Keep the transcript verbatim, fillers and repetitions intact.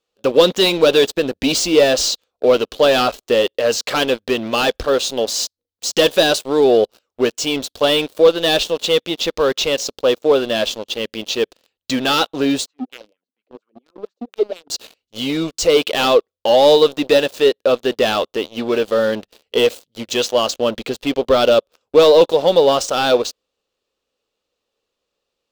The one thing, whether it's been the B C S or the playoff, that has kind of been my personal steadfast rule with teams playing for the national championship or a chance to play for the national championship, do not lose two games. Because when you lose two games, you take out all of the benefit of the doubt that you would have earned if you just lost one. Because people brought up, well, Oklahoma lost to Iowa State.